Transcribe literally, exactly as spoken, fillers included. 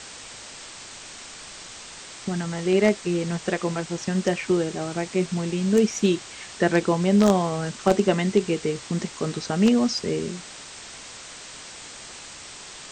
Bueno, me alegra que nuestra conversación te ayude, la verdad que es muy lindo y sí, te recomiendo enfáticamente que te juntes con tus amigos. eh,